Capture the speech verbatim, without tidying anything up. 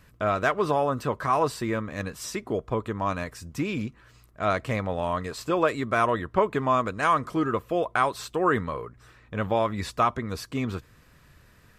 Uh, that was all until Colosseum and its sequel, Pokemon X D, uh, came along. It still let you battle your Pokemon, but now included a full-out story mode. It involved you stopping the schemes of